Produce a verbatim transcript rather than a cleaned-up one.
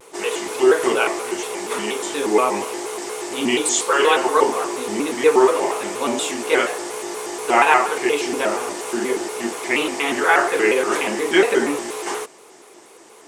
If you clear for that, you need to, um, you need to spray like a robot. You need to be a robot, and once you get that application down for you, your paint and your activator and your dipping,